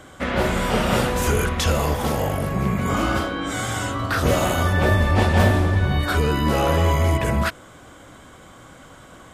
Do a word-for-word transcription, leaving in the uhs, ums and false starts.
Fütterung, kranke Leiden.